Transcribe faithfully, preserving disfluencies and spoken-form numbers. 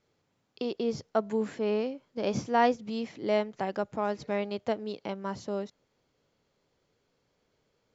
it is a buffet there is sliced beef lamb tiger prawns marinated meat and mussels